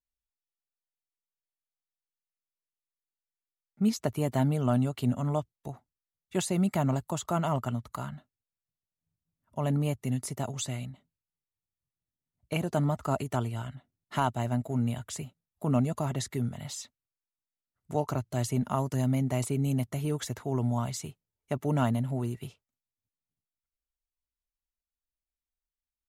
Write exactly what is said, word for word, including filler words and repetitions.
Mistä tietää milloin jokin on loppu, jos ei mikään ole koskaan alkanutkaan? Olen miettinyt sitä usein. Ehdotan matkaa Italiaan, hääpäivän kunniaksi, kun on jo kahdeskymmenes. Vuokrattaisiin auto ja mentäisiin niin, että hiukset hulmuaisi ja punainen huivi.